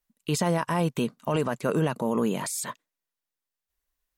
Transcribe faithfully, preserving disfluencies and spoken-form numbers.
Isä ja äiti olivat jo yläkouluiässä.